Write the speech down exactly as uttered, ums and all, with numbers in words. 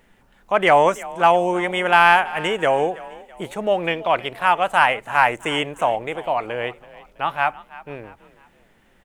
ก็เดี๋ยวเรายังมีเวลาอันนี้เดี๋ยวอีกชั่วโมงหนึ่งก่อนกินข้าวก็ถ่ายถ่ายซีนสองนี่ไปก่อนเลยเนาะครับอืม